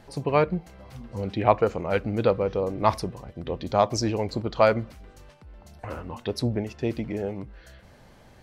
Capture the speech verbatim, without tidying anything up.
zubereiten und die Hardware von alten Mitarbeitern nachzubereiten, dort die Datensicherung zu betreiben. Noch dazu bin ich tätig im